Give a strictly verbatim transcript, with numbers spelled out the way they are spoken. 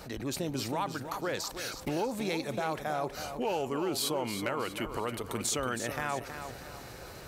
whose name was Robert Christ, bloviate about how, well, there is some merit to parental concern and how